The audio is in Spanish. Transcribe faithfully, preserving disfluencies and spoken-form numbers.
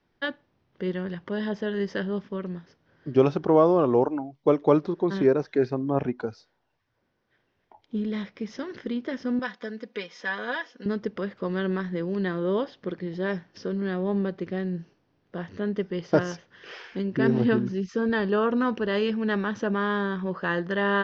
pero las puedes hacer de esas dos formas. Yo las he probado al horno. ¿Cuál, cuál tú Ah, consideras que son más ricas? y las que son fritas son bastante pesadas, no te puedes comer más de una o dos porque ya son una bomba, te caen bastante pesadas. En Me cambio, imagino. si son al horno, por ahí es una masa más hojaldrada